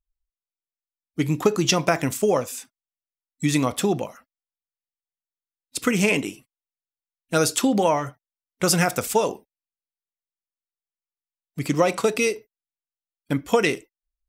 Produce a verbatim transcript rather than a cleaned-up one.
We can quickly jump back and forth using our toolbar. It's pretty handy. Now this toolbar doesn't have to float. We could right-click it and put it